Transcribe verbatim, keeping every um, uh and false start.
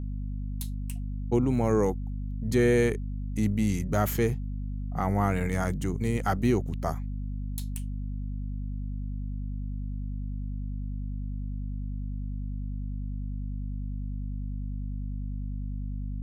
Olúmọ Rock jẹ́ ibi ìgbafẹ́ àwọn arìnrìn-àjò ní Abẹ́òkúta.